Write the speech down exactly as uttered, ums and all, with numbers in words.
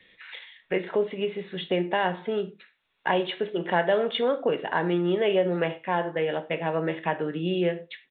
Pra eles conseguirem se sustentar, assim. Aí, tipo assim, cada um tinha uma coisa. A menina ia no mercado, daí ela pegava mercadoria, tipo,